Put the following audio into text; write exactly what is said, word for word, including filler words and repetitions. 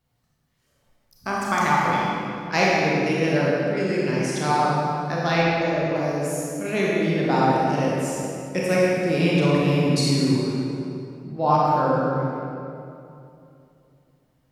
That's my happening. I agree. They did a really nice job. I like that it was what did I read about it? That it's it's like the angel came to walk her